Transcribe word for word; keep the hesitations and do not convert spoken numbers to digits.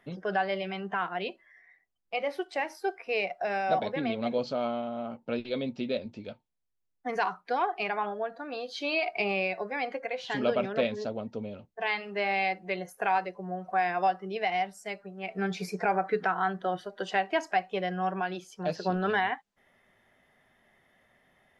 tipo dalle elementari, ed è successo che eh, Vabbè, quindi è una ovviamente cosa praticamente identica. esatto, eravamo molto amici e ovviamente crescendo Sulla ognuno partenza, quantomeno. prende delle strade comunque a volte diverse, quindi non ci si trova più tanto sotto certi aspetti ed è normalissimo Eh sì, secondo me.